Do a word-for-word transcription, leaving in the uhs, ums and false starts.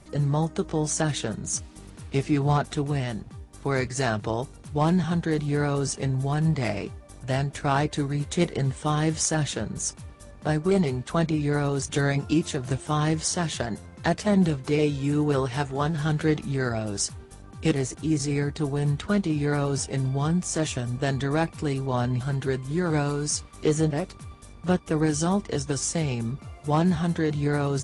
in multiple sessions. If you want to win, for example, one hundred euros in one day, then try to reach it in five sessions. By winning twenty euros during each of the five sessions, at end of day you will have one hundred euros. It is easier to win twenty euros in one session than directly one hundred euros, isn't it? But the result is the same, one hundred euros.